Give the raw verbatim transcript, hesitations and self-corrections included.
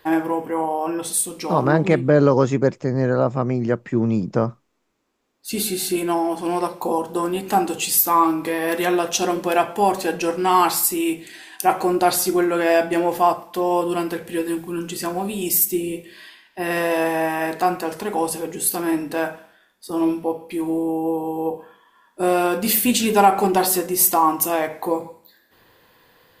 è proprio nello stesso No, ma è giorno. anche Quindi bello così per tenere la famiglia più unita. sì, sì, sì, no, sono d'accordo. Ogni tanto ci sta anche riallacciare un po' i rapporti, aggiornarsi, raccontarsi quello che abbiamo fatto durante il periodo in cui non ci siamo visti, e tante altre cose che giustamente sono un po' più eh, difficili da raccontarsi a distanza, ecco.